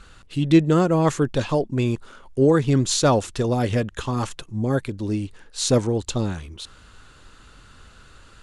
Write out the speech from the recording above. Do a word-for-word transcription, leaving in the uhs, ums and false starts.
He did not offer to help me or himself till I had coughed markedly several times.